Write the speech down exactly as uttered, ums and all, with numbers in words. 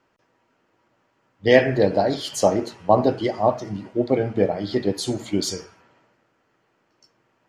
Während der Laichzeit wandert die Art in die oberen Bereiche der Zuflüsse.